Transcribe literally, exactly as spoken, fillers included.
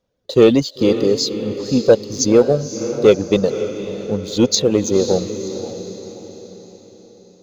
Natürlich geht es um Privatisierung der Gewinne und Sozialisierung.